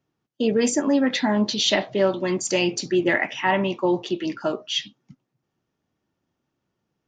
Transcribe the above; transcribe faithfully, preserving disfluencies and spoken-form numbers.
He recently returned to Sheffield Wednesday to be their academy goalkeeping coach.